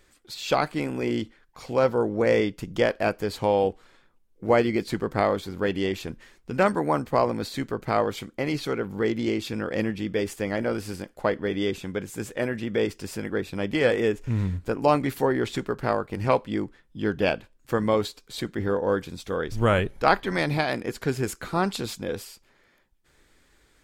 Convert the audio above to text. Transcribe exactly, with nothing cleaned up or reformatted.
shockingly clever way to get at this whole, why do you get superpowers with radiation? The number one problem with superpowers from any sort of radiation or energy-based thing, I know this isn't quite radiation, but it's this energy-based disintegration idea, is mm. that long before your superpower can help you, you're dead for most superhero origin stories. Right. Doctor Manhattan, it's because his consciousness